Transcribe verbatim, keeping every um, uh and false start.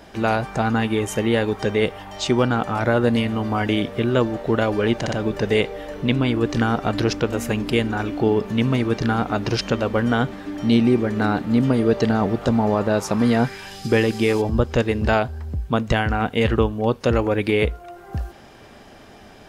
ಎಲ್ಲ ತಾನಾಗೆ ಸರಿಯಾಗುತ್ತದೆ. ಶಿವನ ಆರಾಧನೆಯನ್ನು ಮಾಡಿ ಎಲ್ಲವೂ ಕೂಡ ಒಳಿತಾಗುತ್ತದೆ. ನಿಮ್ಮ ಇವತ್ತಿನ ಅದೃಷ್ಟದ ಸಂಖ್ಯೆ ನಾಲ್ಕು. ನಿಮ್ಮ ಇವತ್ತಿನ ಅದೃಷ್ಟದ ಬಣ್ಣ ನೀಲಿ ಬಣ್ಣ. ನಿಮ್ಮ ಇವತ್ತಿನ ಉತ್ತಮವಾದ ಸಮಯ ಬೆಳಗ್ಗೆ ಒಂಬತ್ತರಿಂದ ಮಧ್ಯಾಹ್ನ ಎರಡು ಮೂವತ್ತರವರೆಗೆ.